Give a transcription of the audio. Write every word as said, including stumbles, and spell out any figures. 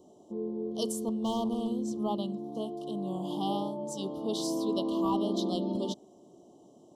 It's the mayonnaise running thick in your hands. You push through the cabbage like push